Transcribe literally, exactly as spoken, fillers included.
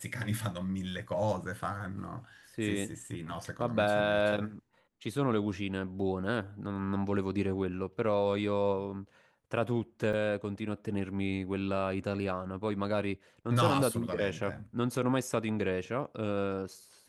Questi cani fanno mille cose, fanno. Sì, Sì, sì, sì, no, secondo me sono vabbè, eccellenti. ci sono le cucine buone, eh, Non, non volevo dire quello, però io tra tutte continuo a tenermi quella italiana. Poi magari non sono No, andato in Grecia, assolutamente. non sono mai stato in Grecia, eh,